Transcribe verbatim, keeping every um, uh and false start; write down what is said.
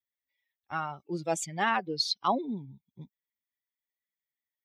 ah, os vacinados, há um, um